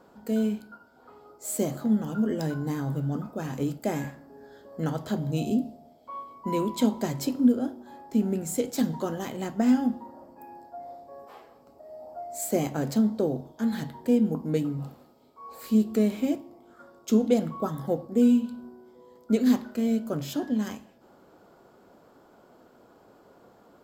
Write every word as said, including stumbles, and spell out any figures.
ok, sẽ không nói một lời nào về món quà ấy cả. Nó thầm nghĩ, nếu cho cả Trích nữa thì mình sẽ chẳng còn lại là bao. Sẻ ở trong tổ ăn hạt kê một mình. Khi kê hết, chú bèn quẳng hộp đi. Những hạt kê còn sót lại